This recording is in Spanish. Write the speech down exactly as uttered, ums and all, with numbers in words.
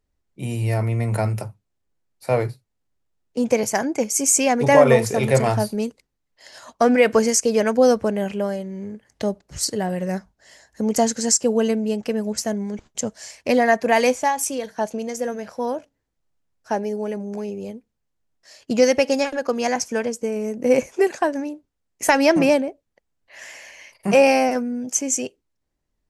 y a mí me encanta, ¿sabes? Interesante, sí, sí, a mí ¿Tú también cuál me es gusta el que mucho el más? jazmín. Hombre, pues es que yo no puedo ponerlo en tops, la verdad. Hay muchas cosas que huelen bien que me gustan mucho. En la naturaleza, sí, el jazmín es de lo mejor. Jazmín huele muy bien. Y yo de pequeña me comía las flores de, de- del jazmín. Sabían bien, ¿eh? Em, sí, sí.